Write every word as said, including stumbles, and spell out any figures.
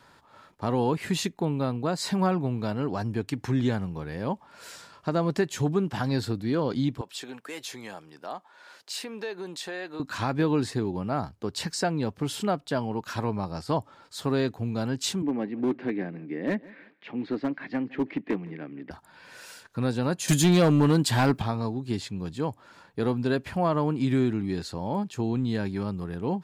바로 휴식 공간과 생활 공간을 완벽히 분리하는 거래요. 하다못해 좁은 방에서도요, 이 법칙은 꽤 중요합니다. 침대 근처에 그 가벽을 세우거나 또 책상 옆을 수납장으로 가로막아서 서로의 공간을 침범하지 못하게 하는 게 정서상 가장 좋기 때문이랍니다. 그나저나 주중의 업무는 잘 방하고 계신 거죠? 여러분들의 평화로운 일요일을 위해서 좋은 이야기와 노래로